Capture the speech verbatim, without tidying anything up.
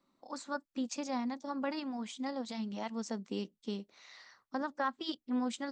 उस वक़्त पीछे जाए ना तो हम बड़े इमोशनल हो जाएँगे यार वो सब देख के। मतलब काफ़ी इमोशनल